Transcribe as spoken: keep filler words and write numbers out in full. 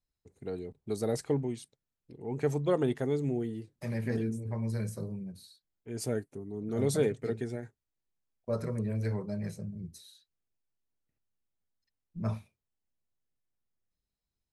creo yo. Los Dallas Cowboys. Aunque el fútbol americano es muy N F L es muy mainstream. famoso en Estados Unidos. Exacto, no, no lo Con sé, pero quizá. cuatro millones de Jordania están bonitos. No,